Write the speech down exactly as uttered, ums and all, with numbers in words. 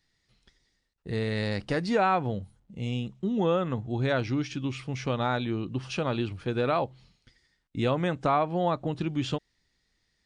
é, que adiavam em um ano o reajuste dos funcionários, do funcionalismo federal e aumentavam a contribuição